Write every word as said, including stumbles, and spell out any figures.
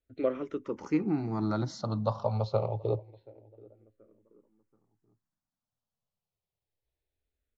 مرحلة التضخيم ولا لسه بتضخم مثلا أو كده؟